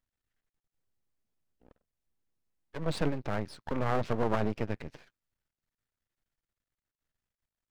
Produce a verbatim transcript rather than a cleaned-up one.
المثل اللي انت عايزه كله هعرف اجاوب عليه كده كده.